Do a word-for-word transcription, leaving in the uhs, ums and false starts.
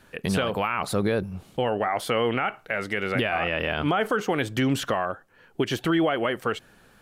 And so, you're like, wow, so good. Or wow, so not as good as I yeah, thought. Yeah, yeah, yeah. My first one is Doomscar, which is three white, white first.